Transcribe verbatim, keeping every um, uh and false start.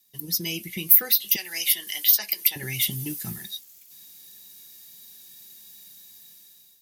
was made between first-generation and second-generation newcomers.